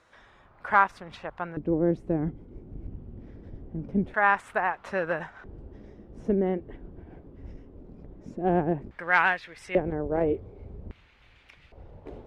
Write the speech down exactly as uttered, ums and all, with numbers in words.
craftsmanship on the doors there. And contrast that to the cement uh, garage we see on our right.